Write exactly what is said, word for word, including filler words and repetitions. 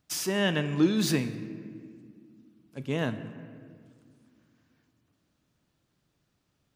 sin and losing again.